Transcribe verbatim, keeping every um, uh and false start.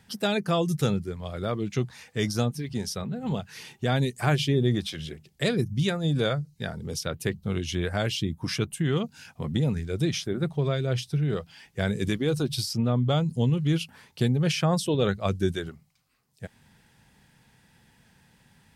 İki tane kaldı tanıdığım hala böyle çok egzantrik insanlar ama yani her şeyi ele geçirecek. Evet, bir yanıyla yani mesela teknoloji her şeyi kuşatıyor ama bir yanıyla da işleri de kolaylaştırıyor. Yani edebiyat açısından ben onu bir kendime şans olarak addederim.